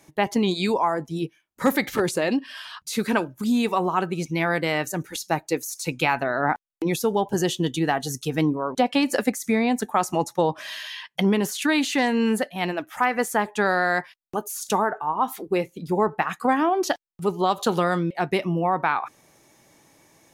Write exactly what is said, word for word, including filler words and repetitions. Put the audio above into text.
Bethany, you are the perfect person to kind of weave a lot of these narratives and perspectives together. And you're so well positioned to do that, just given your decades of experience across multiple administrations and in the private sector. Let's start off with your background. Would love to learn a bit more about